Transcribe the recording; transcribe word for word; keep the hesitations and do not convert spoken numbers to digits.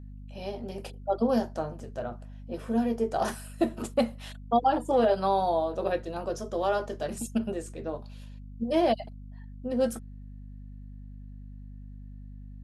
え、で、結果どうやったんって言ったら、え、振られてたってかわいそうやなぁとか言ってなんかちょっと笑ってたりするんですけど。で、で、ふつ